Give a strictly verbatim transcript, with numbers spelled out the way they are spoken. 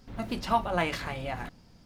รับผิดชอบอะไรใครอ่ะ